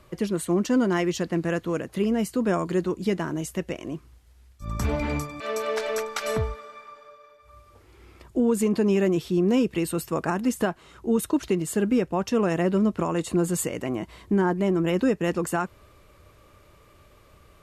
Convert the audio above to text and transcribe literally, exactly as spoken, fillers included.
Pretežno sunčano, najviša temperatura trinaest, u Beogradu jedanaest stepeni. Uz intoniranje himne i prisustvo gardista, u Skupštini Srbije počelo je redovno prolećno zasedanje. Na dnevnom redu je predlog zakona